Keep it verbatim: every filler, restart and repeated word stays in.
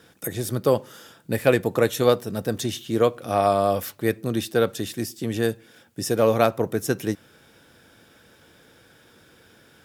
Takže jsme to nechali pokračovat na ten příští rok a v květnu, když teda přišli s tím, že by se dalo hrát pro pět set lidí,